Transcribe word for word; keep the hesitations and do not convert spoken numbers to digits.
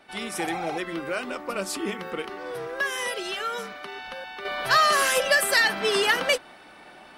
Aquí seré una débil rana para siempre. ¡Mario! ¡Ay, lo sabía! Me...